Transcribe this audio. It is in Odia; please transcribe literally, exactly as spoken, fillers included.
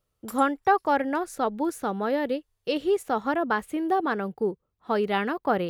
ଘଂଟକର୍ଣ୍ଣ ସବୁ ସମୟରେ ଏହି ସହର ବାସିନ୍ଦାମାନଙ୍କୁ ହଇରାଣ କରେ ।